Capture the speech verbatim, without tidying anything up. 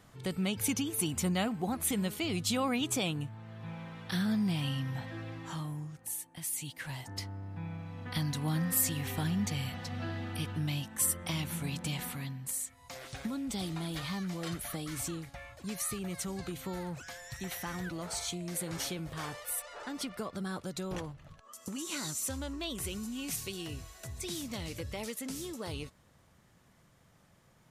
that makes it easy to know what's in the food you're eating. Our name holds a secret, and once you find it, it makes every difference. Monday mayhem won't faze you. You've seen it all before. You've found lost shoes and shin pads, and you've got them out the door. We have some amazing news for you. Do you know that there is a new way of